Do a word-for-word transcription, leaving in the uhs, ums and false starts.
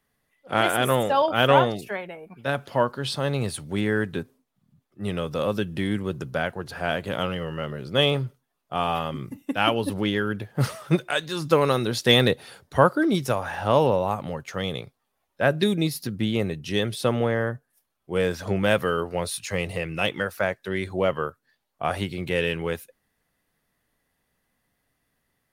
I, I don't. So I don't. That Parker signing is weird. To, you know, the other dude with the backwards hat. I don't even remember his name. Um, that was weird. I just don't understand it. Parker needs a hell of a lot more training. That dude needs to be in a gym somewhere with whomever wants to train him. Nightmare Factory, whoever uh, he can get in with.